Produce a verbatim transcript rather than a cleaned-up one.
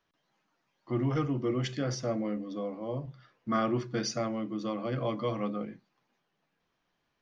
گروه رو به رشدی از سرمایه‌گذارها معروف به سرمایه‌گذارهای آگاه را داریم.